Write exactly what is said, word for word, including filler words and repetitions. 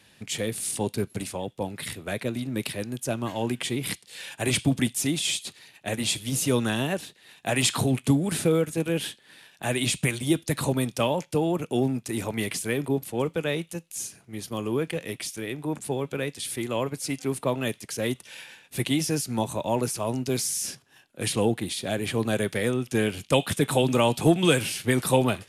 Chef von der Privatbank Wegelin. Wir kennen zusammen alle Geschichten. Er ist Publizist, er ist Visionär, er ist Kulturförderer, er ist beliebter Kommentator und ich habe mich extrem gut vorbereitet. Müssen wir mal schauen, extrem gut vorbereitet. Es ist viel Arbeitszeit draufgegangen. Er hat gesagt, vergiss es, mache alles anders. Es ist logisch, er ist schon ein Rebell, der Doktor Konrad Hummler. Willkommen.